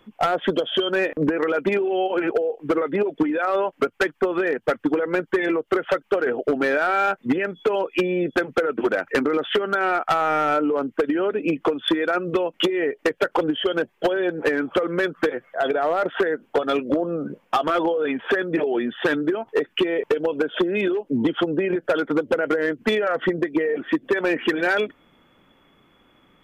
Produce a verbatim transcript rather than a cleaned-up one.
a situaciones de relativo eh, o de relativo cuidado respecto de particularmente los tres factores: humedad, viento y temperatura. En relación a, a lo anterior y considerando que estas condiciones pueden eventualmente agravarse con algún amago de incendio o incendio, es que hemos decidido difundir esta alerta temprana preventiva a fin de que el sistema en general